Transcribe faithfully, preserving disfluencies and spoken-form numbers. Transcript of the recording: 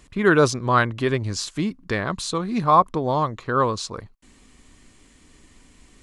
Peter doesn't mind getting his feet damp, so he hopped along carelessly.